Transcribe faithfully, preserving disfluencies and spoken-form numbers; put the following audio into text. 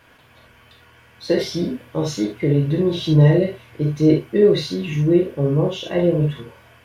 Ceux-ci, ainsi que les demi-finales, étaient eux aussi joués en manches aller-retour.